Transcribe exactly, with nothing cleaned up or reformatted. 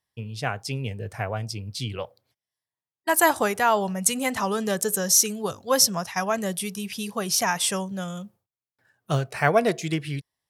一下今年的台湾经济咯。那再回到我们今天讨论的这则新闻，为什么台湾的 G D P 会下修呢？呃，台湾的 G D P